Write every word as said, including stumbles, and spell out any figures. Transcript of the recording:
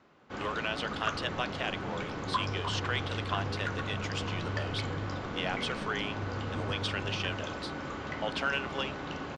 We organize our content by category, so you can go straight to the content that interests you the most. The apps are free, and the links are in the show notes. Alternatively,